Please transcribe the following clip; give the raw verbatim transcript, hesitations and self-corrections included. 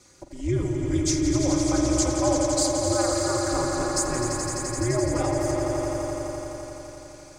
You reach your financial goals, no matter how complex they may be. Real wealth.